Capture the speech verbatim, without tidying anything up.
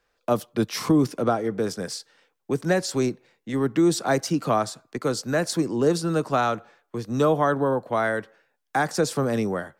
of the truth about your business. With NetSuite, you reduce I T costs because NetSuite lives in the cloud with no hardware required, access from anywhere.